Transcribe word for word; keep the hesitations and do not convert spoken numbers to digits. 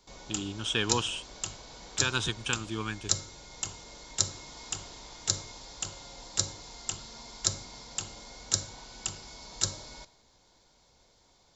Y no sé, vos, ¿qué estás escuchando últimamente?